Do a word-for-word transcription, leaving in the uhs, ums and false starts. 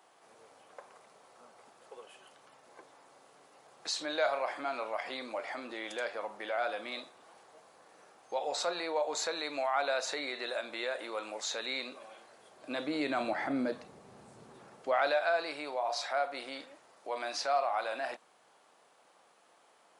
بسم الله الرحمن الرحيم والحمد لله رب العالمين وأصلي وأسلم على سيد الأنبياء والمرسلين نبينا محمد وعلى آله وأصحابه ومن سار على نهج